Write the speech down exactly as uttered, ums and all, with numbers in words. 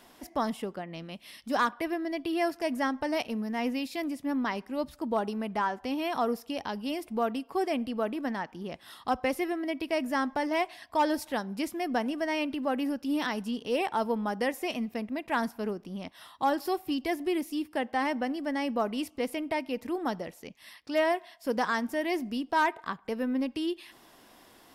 Response show करने में। जो एक्टिव इम्यूनिटी है उसका एग्जांपल है इम्यूनाइजेशन, जिसमें हम माइक्रोब्स को बॉडी में डालते हैं और उसके अगेंस्ट बॉडी खुद एंटीबॉडी बनाती है। और पैसिव इम्यूनिटी का एग्जांपल है कोलोस्ट्रम, जिसमें बनी बनाई एंटीबॉडीज होती हैं आईजीए और वो मदर से इन्फेंट में ट्रांसफर होती हैं। ऑल्सो फीटस भी रिसीव करता है बनी बनाई बॉडीज प्लेसेंटा के थ्रू मदर से। Clear? So the answer is B part, active immunity.